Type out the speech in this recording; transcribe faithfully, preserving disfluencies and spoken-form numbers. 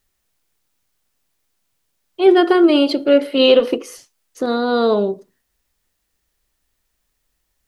Exatamente, eu prefiro ficção.